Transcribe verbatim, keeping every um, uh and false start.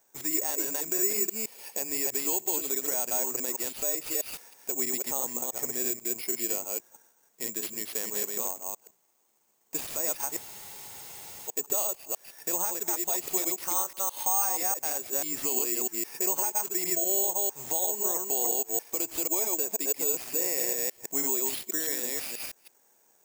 the anonymity and the absorption of the crowd in order to make space that we become a committed contributor in this new family of God. This space has It does. It'll have to be a place where we can't hide as easily. It'll have to be more vulnerable, but it's worth it because there we will experience